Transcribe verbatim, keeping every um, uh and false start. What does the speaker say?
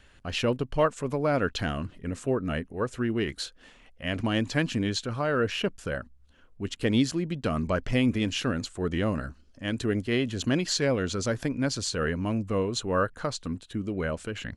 I shall depart for the latter town in a fortnight or three weeks, and my intention is to hire a ship there, which can easily be done by paying the insurance for the owner, and to engage as many sailors as I think necessary among those who are accustomed to the whale fishing.